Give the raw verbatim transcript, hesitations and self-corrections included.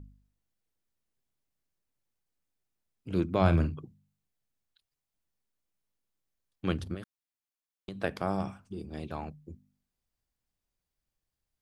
รูทบอยมันเหมือนจะไม่แต่ก็หรือไงลอง